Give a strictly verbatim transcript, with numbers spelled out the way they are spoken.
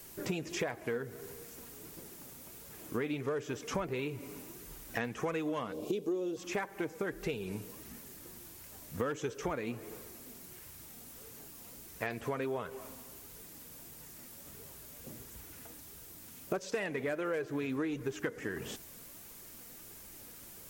fifteenth chapter, reading verses twenty and twenty-one. Hebrews chapter thirteen, verses twenty and twenty-one. Let's stand together as we read the Scriptures.